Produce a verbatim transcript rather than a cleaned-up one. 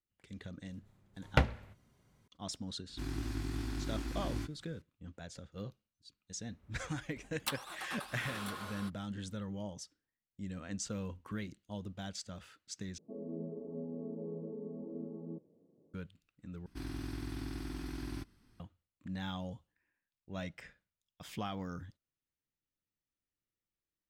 can come in and out. Osmosis stuff. Oh, feels good. You know, bad stuff. Oh, it's, it's in. Like, and then boundaries that are walls. You know, and so great. All the bad stuff stays good in the world. Now, like a flower